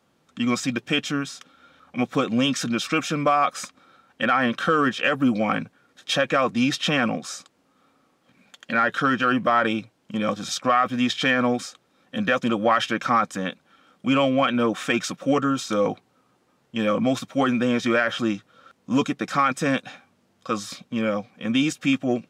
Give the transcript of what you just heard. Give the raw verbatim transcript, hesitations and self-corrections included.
You're going to see the pictures. I'm going to put links in the description box. And I encourage everyone to check out these channels. And I encourage everybody, you know, to subscribe to these channels and definitely to watch their content. We don't want no fake supporters. So, you know, the most important thing is you actually look at the content. Because, you know, and these people,